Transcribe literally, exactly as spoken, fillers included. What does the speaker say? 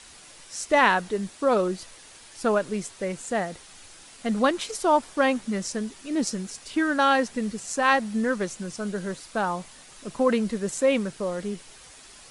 stabbed and froze, so at least they said. And when she saw frankness and innocence tyrannized into sad nervousness under her spell, according to the same authority,